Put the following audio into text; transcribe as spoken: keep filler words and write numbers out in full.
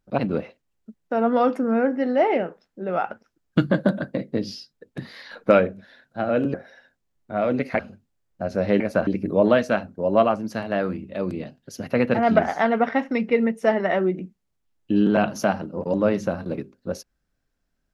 واحد واحد. طالما قلت ما يرضي الله يلا اللي بعده. ماشي. طيب، هقول لك هقول لك حاجة. هسهل سهل كده، والله سهل، والله العظيم سهل أوي أوي يعني، بس محتاجة انا ب... تركيز. انا بخاف من كلمة سهلة قوي دي. لا، سهل والله، سهلة جدا، بس